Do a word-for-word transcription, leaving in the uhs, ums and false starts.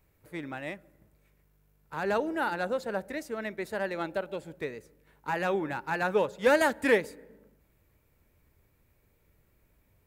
Filman, ¿eh? A la una, a las dos, a las tres se van a empezar a levantar todos ustedes. A la una, a las dos y a las tres.